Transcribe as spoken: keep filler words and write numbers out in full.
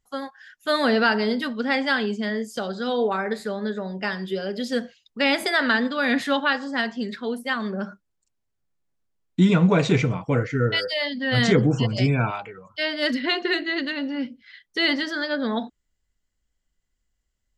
氛氛围吧，感觉就不太像以前小时候玩儿的时候那种感觉了。就是我感觉现在蛮多人说话就是还挺抽象的。阴阳怪气是吧？或者是对呃借古讽对今啊这种。对对对对对对对对，就是那个什么